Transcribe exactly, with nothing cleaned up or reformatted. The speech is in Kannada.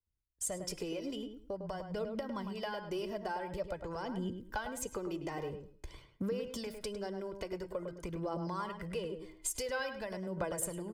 ಸಂಚಿಕೆಯಲ್ಲಿ ಒಬ್ಬ ದೊಡ್ಡ ಮಹಿಳಾ ದೇಹದಾರ್ಢ್ಯಪಟುವಾಗಿ ಕಾಣಿಸಿಕೊಂಡಿದ್ದಾರೆ. ವೇಟ್ ಲಿಫ್ಟಿಂಗ್ ಅನ್ನು ತೆಗೆದುಕೊಳ್ಳುತ್ತಿರುವ ಮಾರ್ಗ್ಗೆ ಸ್ಟೆರಾಯ್ಡ್ಗಳನ್ನು ಬಳಸಲು